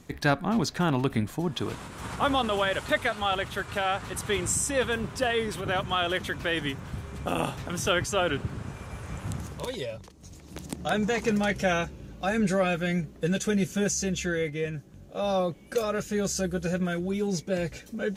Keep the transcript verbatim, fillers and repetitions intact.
picked up, I was kind of looking forward to it. I'm on the way to pick up my electric car. It's been seven days without my electric baby. Oh, I'm so excited. Oh yeah. I'm back in my car. I am driving in the twenty-first century again. Oh god, it feels so good to have my wheels back. My